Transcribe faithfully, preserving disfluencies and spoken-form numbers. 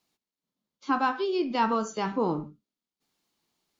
طبقه دوازدهم